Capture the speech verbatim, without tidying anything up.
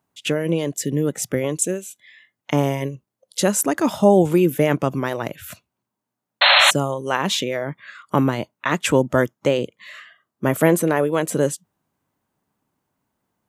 journey into new experiences, and just like a whole revamp of my life. So last year, on my actual birth date, my friends and I, we went to this